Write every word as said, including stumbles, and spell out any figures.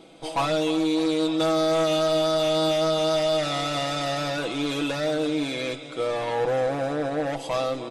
أوحينا إليك روحا